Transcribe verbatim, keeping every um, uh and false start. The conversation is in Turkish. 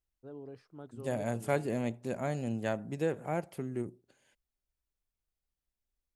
ve uğraşmak Ya zorunda yani kalıyor. sadece emekli aynen ya, bir de her türlü